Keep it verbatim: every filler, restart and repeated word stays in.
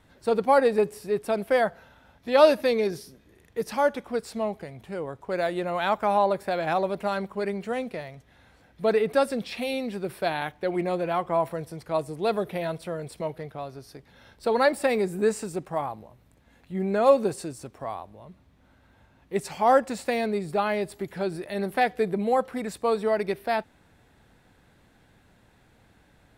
So the part is it's, it's unfair. The other thing is it's hard to quit smoking too, or quit, you know, alcoholics have a hell of a time quitting drinking. But it doesn't change the fact that we know that alcohol, for instance, causes liver cancer and smoking causes sick. So what I'm saying is this is a problem. You know this is a problem. It's hard to stay on these diets because, and in fact, the, the more predisposed you are to get fat,